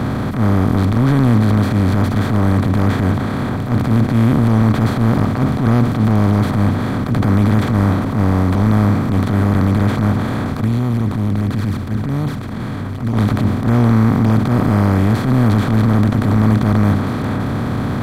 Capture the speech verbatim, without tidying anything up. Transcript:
združenie, kde sme si zastrešovali nejaké ďalšie aktivity voľnočasové a akurát to bola vlastne taká migračná vlna, niektorí hovoria migračná kríza v roku dvetisícpätnásť. Bol taký prelom leta a jesene a začali sme robiť také humanitárne